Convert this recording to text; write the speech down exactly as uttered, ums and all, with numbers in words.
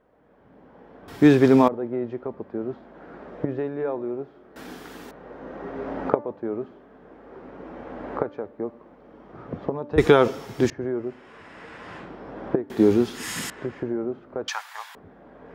yüz milibarda gauge'i kapatıyoruz. yüz elliye alıyoruz. Kapatıyoruz. Kaçak yok. Sonra tekrar düşürüyoruz. Bekliyoruz. Düşürüyoruz. Kaçak yok.